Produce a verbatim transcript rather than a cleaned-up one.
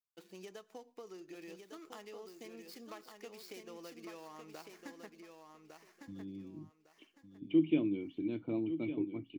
ya da fok balığı görüyorsun. Ya da hani o senin için başka hani bir şey de olabiliyor o anda. Hmm. Çok iyi anlıyorum seni. Ya karanlıktan korkmak